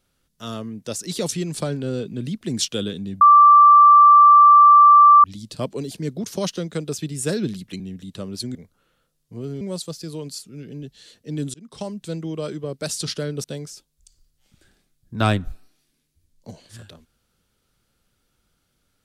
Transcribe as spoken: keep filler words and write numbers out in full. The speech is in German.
ähm, dass ich auf jeden Fall eine, eine Lieblingsstelle in dem Lied habe und ich mir gut vorstellen könnte, dass wir dieselbe Liebling in dem Lied haben. Deswegen irgendwas, was dir so ins, in, in den Sinn kommt, wenn du da über beste Stellen das denkst? Nein. Oh, verdammt.